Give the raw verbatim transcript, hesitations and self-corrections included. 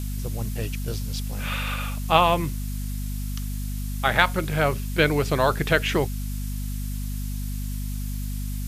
the one-page business plan? Um, I happen to have been with an architectural